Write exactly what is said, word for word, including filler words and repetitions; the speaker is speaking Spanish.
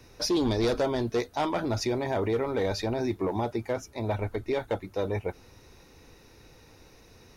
Casi inmediatamente, ambas naciones abrieron legaciones diplomáticas en las respectivas capitales.